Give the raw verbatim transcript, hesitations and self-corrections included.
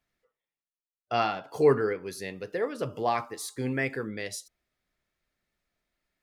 uh, quarter it was in, but there was a block that Schoonmaker missed